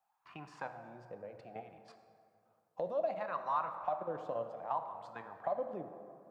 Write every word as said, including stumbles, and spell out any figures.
nineteen seventies and nineteen eighties. Although they had a lot of popular songs and albums, they were probably